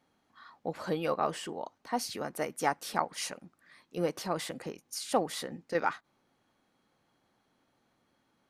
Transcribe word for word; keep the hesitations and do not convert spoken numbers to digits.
我朋友告诉我，他喜欢在家跳绳，因为跳绳可以瘦身，对吧？